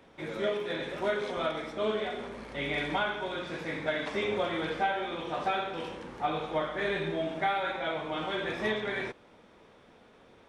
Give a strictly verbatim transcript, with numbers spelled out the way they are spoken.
Del esfuerzo de la victoria en el marco del sesenta y cinco aniversario de los asaltos a los cuarteles Moncada y Carlos Manuel de Céspedes.